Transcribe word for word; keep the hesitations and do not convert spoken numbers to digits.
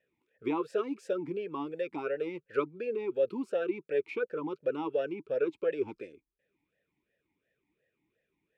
વ્યાવસાયિક સંઘની માંગને કારણે રગ્બીને વધુ સારી પ્રેક્ષક રમત બનાવવાની ફરજ પડી હતી.